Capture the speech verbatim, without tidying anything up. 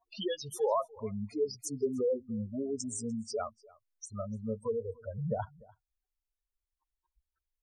Kirche vor Ort bringen, Kirche zu den Leuten, wo sie sind, ja, solange es mir voll ist, kann ich, ja, ja.